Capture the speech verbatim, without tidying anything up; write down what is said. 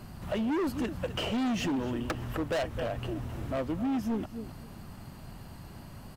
I used it occasionally for backpacking. Now the reason